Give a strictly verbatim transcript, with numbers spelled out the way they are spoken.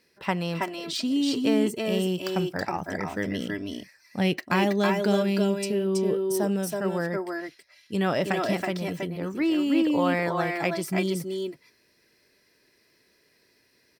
pet name. Pet name. She She is is a a comfort comfort author for author for me. me. Like, I Like, love I love going going to to some of her some of her work. work. You know, if You I know, can't if I find can't find anything to anything to read, read, or like or I like just I need just need